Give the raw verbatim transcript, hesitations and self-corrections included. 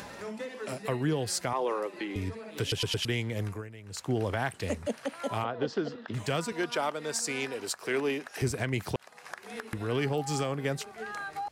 a, a real scholar of the the shitting and grinning school of acting. Uh, this is he does a good job in this scene. It is clearly his Emmy clip. He really holds his own against